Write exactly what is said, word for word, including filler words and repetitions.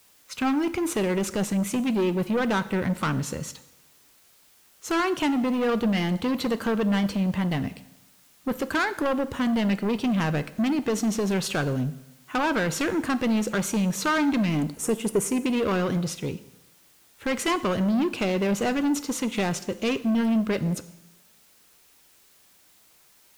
strongly consider discussing C B D with your doctor and pharmacist. Soaring cannabidiol demand due to the COVID nineteen pandemic. With the current global pandemic wreaking havoc, many businesses are struggling. However, certain companies are seeing soaring demand, such as the C B D oil industry. For example, in the U K, there is evidence to suggest that eight million Britons